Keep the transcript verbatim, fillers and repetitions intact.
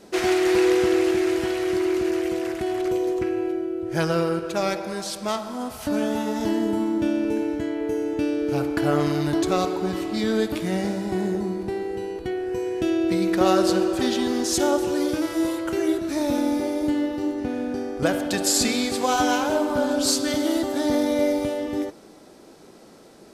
Hello, darkness, my friend. I've come to talk with you again, because a vision softly creeping left its seeds while I was sleeping.